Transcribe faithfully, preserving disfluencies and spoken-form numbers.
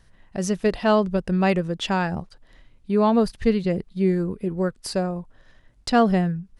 as if it held but the might of a child. You almost pitied it, you, it worked so. Tell him,